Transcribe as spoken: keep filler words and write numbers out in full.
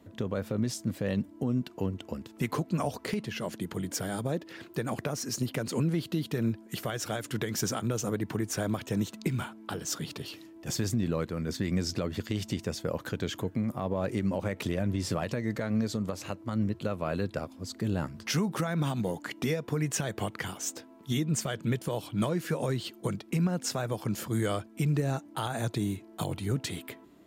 bei vermissten Fällen und, und, und. Wir gucken auch kritisch auf die Polizeiarbeit, denn auch das ist nicht ganz unwichtig, denn ich weiß, Ralf, du denkst es anders, aber die Polizei macht ja nicht immer alles richtig. Das wissen die Leute und deswegen ist es, glaube ich, richtig, dass wir auch kritisch gucken, aber eben auch erklären, wie es weitergegangen ist und was hat man mittlerweile daraus gelernt. True Crime Hamburg, der Polizeipodcast. Jeden zweiten Mittwoch neu für euch und immer zwei Wochen früher in der A R D Audiothek.